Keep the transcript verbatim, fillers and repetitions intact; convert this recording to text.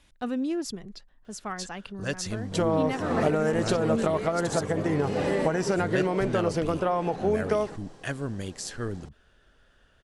of amusement, as far as I can remember. A los derechos de los trabajadores argentinos. Por eso en aquel momento nos encontrábamos juntos.